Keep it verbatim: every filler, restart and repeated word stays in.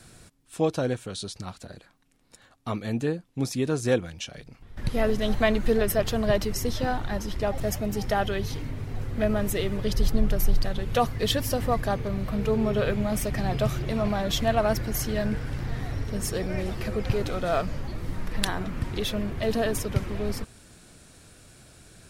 Vorteile versus Nachteile. Am Ende muss jeder selber entscheiden. Ja, also ich denke, ich meine, die Pille ist halt schon relativ sicher. Also ich glaube, dass man sich dadurch, wenn man sie eben richtig nimmt, dass sich dadurch doch schützt davor, gerade beim Kondom oder irgendwas, da kann halt doch immer mal schneller was passieren, dass es irgendwie kaputt geht oder, keine Ahnung, eh schon älter ist oder porös.